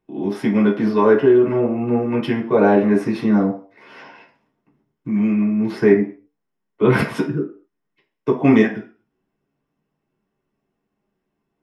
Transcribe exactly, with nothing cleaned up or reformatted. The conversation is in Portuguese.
O segundo episódio eu não, não, não tive coragem de assistir, não. Não, não sei. Tô, tô com medo.